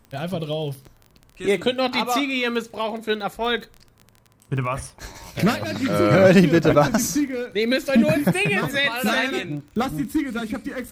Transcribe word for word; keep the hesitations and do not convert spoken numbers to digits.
Ja, einfach drauf. Kissen. Ihr könnt noch die aber Ziege hier missbrauchen für einen Erfolg. Bitte was? Nein, nein, die Ziege. Äh, bitte was? Die Ziege. Nee, ihr müsst euch nur ins Ding setzen. Lass die Ziege da, ich hab die extra